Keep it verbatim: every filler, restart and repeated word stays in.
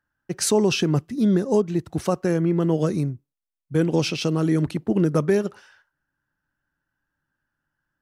סולו שמתאים מאוד לתקופת הימים הנוראים. בין ראש השנה ליום כיפור נדבר